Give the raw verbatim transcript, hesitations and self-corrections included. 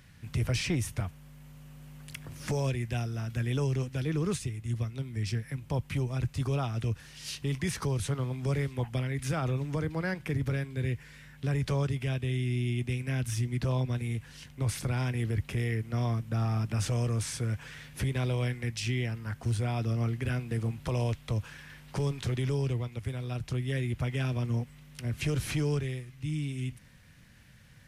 antifascista fuori dalla, dalle, loro, dalle loro sedi, quando invece è un po' più articolato il discorso. Noi non vorremmo banalizzarlo, non vorremmo neanche riprendere la retorica dei, dei nazi mitomani nostrani, perché no, da, da Soros fino all'O N G hanno accusato, no, il grande complotto contro di loro, quando fino all'altro ieri pagavano eh, fior fiore di